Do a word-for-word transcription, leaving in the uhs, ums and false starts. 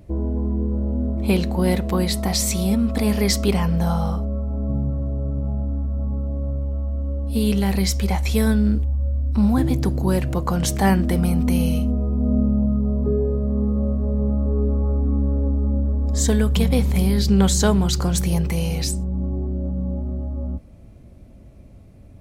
El cuerpo está siempre respirando y la respiración mueve tu cuerpo constantemente, solo que a veces no somos conscientes.